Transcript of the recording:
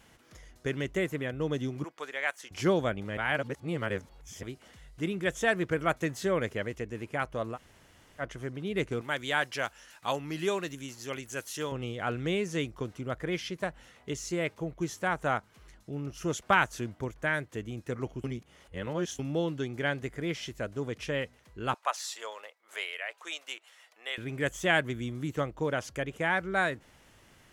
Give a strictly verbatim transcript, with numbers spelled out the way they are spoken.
Permettetemi, a nome di un gruppo di ragazzi giovani di ringraziarvi per l'attenzione che avete dedicato alla calcio femminile, che ormai viaggia a un milione di visualizzazioni al mese, in continua crescita, e si è conquistata un suo spazio importante di interlocuzioni e noi su un mondo in grande crescita dove c'è la passione vera. E quindi nel ringraziarvi vi invito ancora a scaricarla